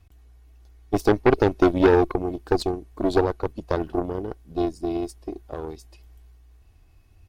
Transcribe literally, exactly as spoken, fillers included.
Esta importante vía de comunicación cruza la capital rumana desde este a oeste.